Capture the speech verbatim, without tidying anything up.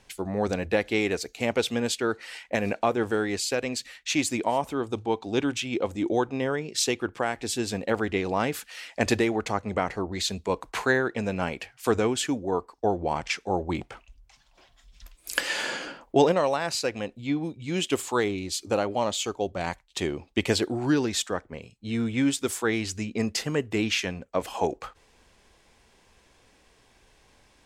for more than a decade as a campus minister and in other various settings. She's the author of the book Liturgy of the Ordinary, Sacred Practices in Everyday Life. And today we're talking about her recent book, Prayer in the Night, for those who work or watch or weep. Well, in our last segment, you used a phrase that I want to circle back to because it really struck me. You used the phrase, the intimidation of hope.